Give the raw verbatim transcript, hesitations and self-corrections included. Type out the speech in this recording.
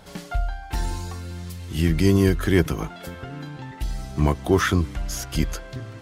Евгения Кретова. Макошин скит.